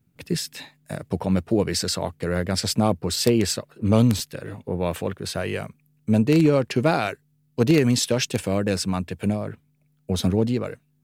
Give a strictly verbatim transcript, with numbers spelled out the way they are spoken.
faktiskt på att komma på vissa saker och är ganska snabb på att se mönster och vad folk vill säga. Men det gör tyvärr, och det är min största fördel som entreprenör och som rådgivare,